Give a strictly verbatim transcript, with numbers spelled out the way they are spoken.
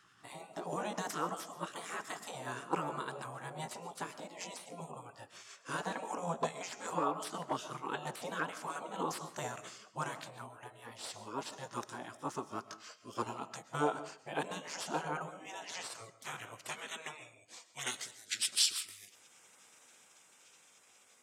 إن أريد تعرف صوري حقيقية رغم أنه لم يتم تحديد جنس المولود. هذا المولود يشبه عروس البحر التي نعرفها من الأساطير، ولكنه لم يعش سوى عشر دقائق فقط. وقال الأطباء بأن الجزء العلوي من الجسم كان مكتمل النمو، ولكن الجزء السفلي